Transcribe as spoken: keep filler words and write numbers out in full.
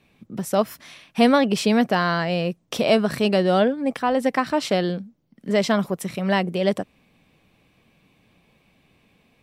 בסוף הם מרגישים את הכאב הכי גדול, נקרא לזה ככה, של זה שאנחנו צריכים להגדיל את